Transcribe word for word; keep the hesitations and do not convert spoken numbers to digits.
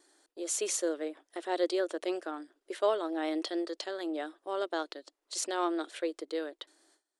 You see, Sylvie, I've had a deal to think on. Before long I intended telling you all about it. Just now I'm not free to do it.